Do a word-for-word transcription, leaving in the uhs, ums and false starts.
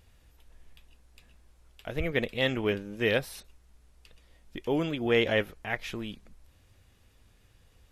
I think I'm going to end with this. The only way I've actually